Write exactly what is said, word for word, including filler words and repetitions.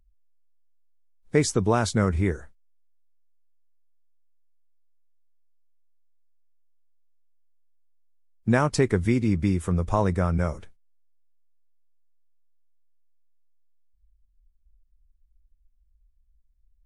Paste the blast node here. Now take a V D B from the polygon node.